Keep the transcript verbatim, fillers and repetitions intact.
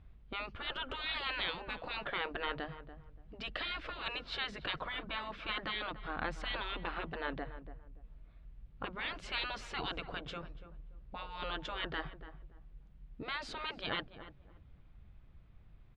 Yempre dodo ya na wobekon kran benada. Di kan fa wani chezi kakran bia ho fia dan no pa ansa na aba ha benada. Abranti no se ode kwadwo. Wa wono jo ada. Menso me di ad